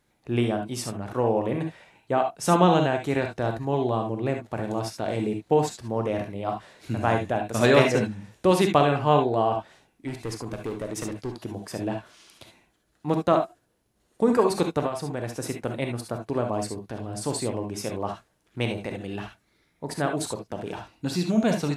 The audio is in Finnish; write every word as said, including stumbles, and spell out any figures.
liian ison roolin. Ja samalla nämä kirjoittajat mollaa mun lempparilasta, eli postmodernia, ja väittää, että se on tehnyt tosi paljon hallaa yhteiskuntatieteelliselle tutkimukselle. Mutta kuinka uskottavaa sun mielestä sitten on ennustaa tulevaisuutta sosiologisilla menetelmillä? Onko nämä uskottavia? No siis mun mielestä oli